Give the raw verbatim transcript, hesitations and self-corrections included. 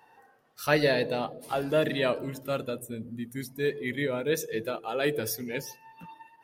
Jaia eta aldarria uztartzen dituzte irribarrez eta alaitasunez.